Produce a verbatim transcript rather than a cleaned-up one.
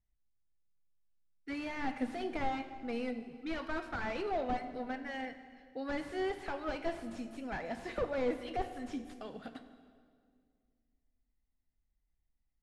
对呀，可是应该没有没有办法，因为我们我们的我们是差不多一个时期进来的，所以我也是一个时期走啊。